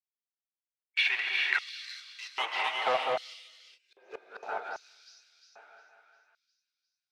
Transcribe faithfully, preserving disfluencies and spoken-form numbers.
Philippe.